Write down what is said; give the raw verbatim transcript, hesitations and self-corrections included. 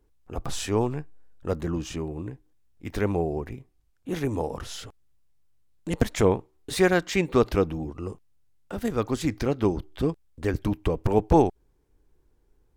la passione, la delusione, i tremori, il rimorso. E perciò si era accinto a tradurlo. Aveva così tradotto, del tutto a propos,